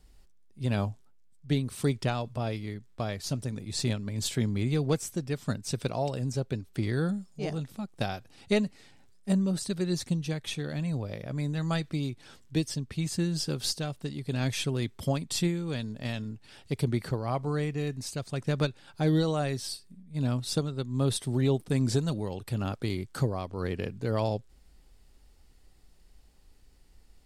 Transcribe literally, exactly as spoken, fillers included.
you know, being freaked out by you by something that you see on mainstream media. What's the difference? If it all ends up in fear, well, yeah. then fuck that. And and most of it is conjecture anyway. I mean, there might be bits and pieces of stuff that you can actually point to, and, and it can be corroborated and stuff like that. But I realize, you know, some of the most real things in the world cannot be corroborated. They're all